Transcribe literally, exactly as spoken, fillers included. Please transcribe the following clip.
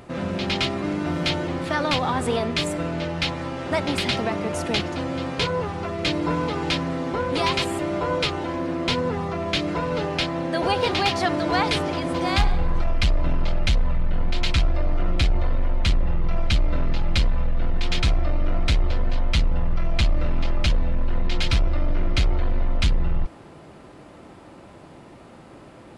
Fellow Ozians, let me set the record straight. Yes, the Wicked Witch of the West is dead.